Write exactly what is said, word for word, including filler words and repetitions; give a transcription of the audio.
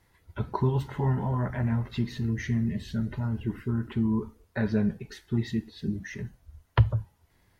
A closed form or analytic solution is sometimes referred to as an explicit solution.